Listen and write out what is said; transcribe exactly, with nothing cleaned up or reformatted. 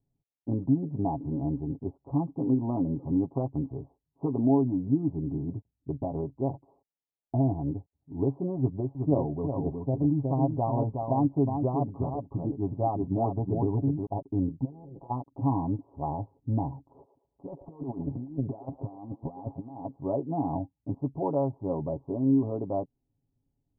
Indeed's matching engine is constantly learning from your preferences, so the more you use Indeed, the better it gets. And listeners of this show will get a seventy-five dollars sponsored job credit to get your job more visibility at Indeed.com slash match. Just go to Indeed.com slash match right now and support our show by saying you heard about